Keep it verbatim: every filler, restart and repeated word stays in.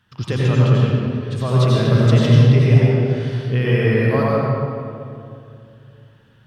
skulle stemme sådan til, til Folketinget, at man tager det her. Øh, og